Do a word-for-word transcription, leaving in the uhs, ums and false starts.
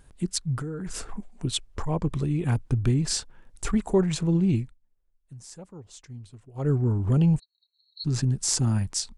Its girth was probably at the base three quarters of a league, and several streams of water were running in its sides.